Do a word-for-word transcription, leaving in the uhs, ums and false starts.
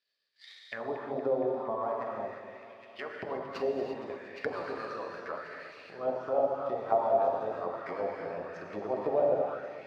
And which will go with mine. Your boy Jay is building his own structure. What's up, Jay? How are you? I'm good, man. What's the weather?